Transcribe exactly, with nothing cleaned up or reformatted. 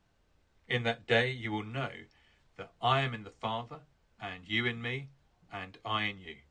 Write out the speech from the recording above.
In that day you will know that I am in the Father, and you in me, and I in you.